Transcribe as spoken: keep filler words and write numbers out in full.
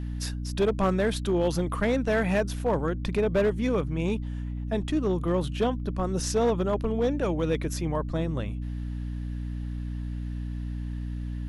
stood upon their stools and craned their heads forward to get a better view of me, and two little girls jumped upon the sill of an open window where they could see more plainly.